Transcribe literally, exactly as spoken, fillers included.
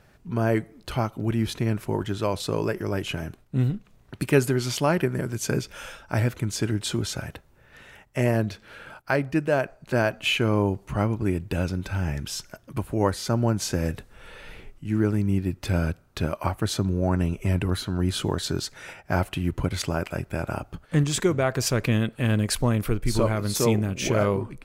my talk, What Do You Stand For?, which is also Let Your Light Shine. Mm-hmm. Because there's a slide in there that says, I have considered suicide. And I did that that show probably a dozen times before someone said, you really needed to to offer some warning and or some resources after you put a slide like that up. And just go back a second and explain for the people so, who haven't so seen that show. Well,